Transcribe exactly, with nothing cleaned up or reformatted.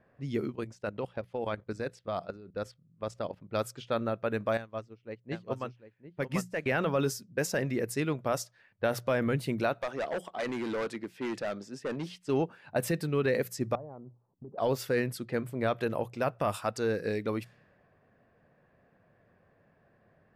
die ja übrigens dann doch hervorragend besetzt war. Also das, was da auf dem Platz gestanden hat bei den Bayern, war so schlecht nicht. Ja, und man so schlecht nicht. vergisst ja gerne, weil es besser in die Erzählung passt, dass bei Mönchengladbach ja auch einige Leute gefehlt haben. Es ist ja nicht so, als hätte nur der F C Bayern mit Ausfällen zu kämpfen gehabt, denn auch Gladbach hatte, äh, glaube ich,